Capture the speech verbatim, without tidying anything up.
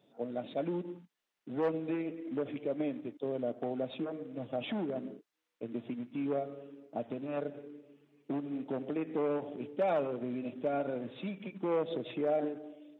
con la salud, donde lógicamente toda la población nos ayudan, en definitiva, a tener un completo estado de bienestar psíquico, social